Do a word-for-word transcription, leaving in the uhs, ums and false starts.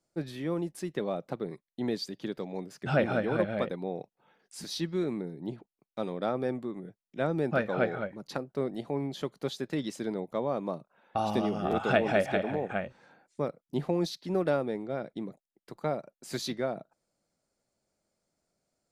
需要については多分イメージできると思うんですけど、はい今はいヨーはロいッはい。パでも寿司ブームに、あのラーメンブーム、ラーメンとはいかを、はいはい。まあ、ちゃんと日本食として定義するのかは、まあ、人にもよるああ、と思うんではいはいはいすけども、はいはい。まあ、日本式のラーメンが今とか寿司が